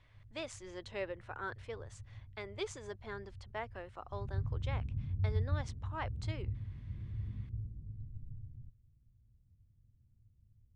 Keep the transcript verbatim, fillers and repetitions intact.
This is a turban for Aunt Phyllis, and this is a pound of tobacco for old Uncle Jack, and a nice pipe too.